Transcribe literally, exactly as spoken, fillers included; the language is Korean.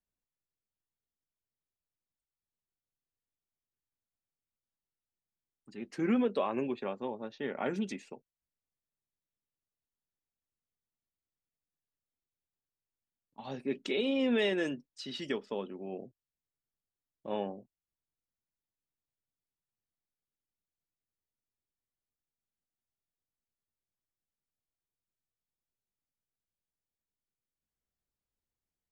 이제 들으면 또 아는 곳이라서 사실 알 수도 있어. 아, 그 게임에는 지식이 없어가지고, 어,